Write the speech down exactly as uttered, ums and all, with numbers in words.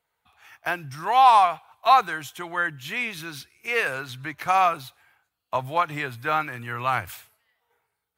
and draw others to where Jesus is because of what he has done in your life.